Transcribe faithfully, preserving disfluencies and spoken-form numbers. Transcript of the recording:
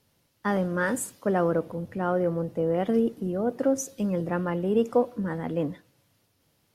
Además, colaboró con Claudio Monteverdi y otros en el drama lírico "Maddalena".